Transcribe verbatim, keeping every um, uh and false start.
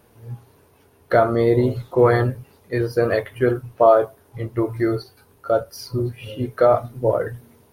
Kameri-Koen is an actual park in Tokyo's Katsushika Ward.